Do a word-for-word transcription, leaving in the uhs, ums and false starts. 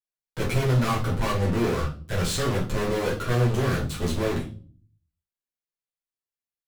There came a knock upon the door, and a servant told her that Colonel Durrance was waiting.